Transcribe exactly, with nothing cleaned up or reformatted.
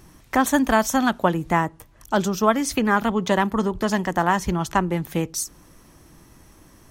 Cal centrar-se en la qualitat. Els usuaris finals rebutjaran productes en català si no estan ben fets.